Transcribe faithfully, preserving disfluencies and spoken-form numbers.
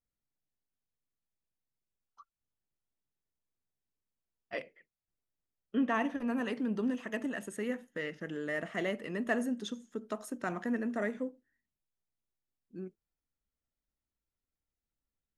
انت عارف ان انا لقيت من ضمن الحاجات الاساسيه في في الرحلات ان انت لازم تشوف في الطقس بتاع المكان اللي انت رايحه. م-